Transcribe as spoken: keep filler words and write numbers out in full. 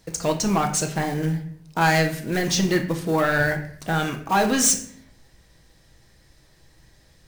It's called tamoxifen. I've mentioned it before. Um, I was